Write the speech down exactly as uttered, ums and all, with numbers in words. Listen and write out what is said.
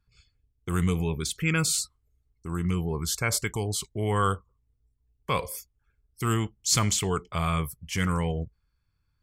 the removal of his penis, the removal of his testicles, or both, through some sort of general